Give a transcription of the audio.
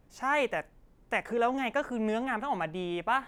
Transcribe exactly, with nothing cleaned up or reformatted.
ใช่แต่แต่คือแล้วไงก็คือเนื้องานต้องออกมาดีปะ